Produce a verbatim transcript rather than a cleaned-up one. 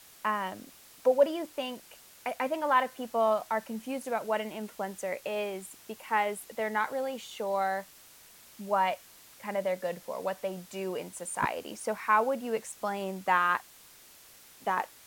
Um, but what do you think? I, I think a lot of people are confused about what an influencer is because they're not really sure what kind of they're good for, what they do in society. So how would you explain that that